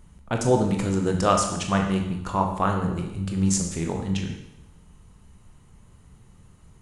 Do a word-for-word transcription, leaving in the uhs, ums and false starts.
I told him because of the dust, which might make me cough violently and give me some fatal injury.